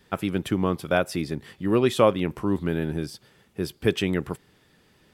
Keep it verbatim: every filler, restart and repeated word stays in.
even two months of that season, you really saw the improvement in his his pitching and performance.